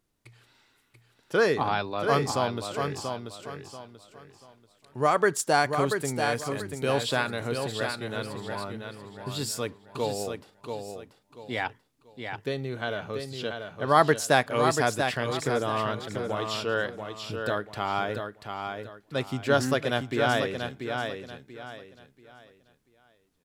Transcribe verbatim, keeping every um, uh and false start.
Today, oh, I love today, Unsolved Mysteries. Robert Stack Robert hosting Stack this, hosting and Bill Shatner hosting Rescue nine one one. It's just like gold. Like gold. Yeah. Yeah, they knew how to host the show. And Robert Stack always had the trench coat on and the white shirt, and dark tie, dark tie. Like he dressed like an F B I agent.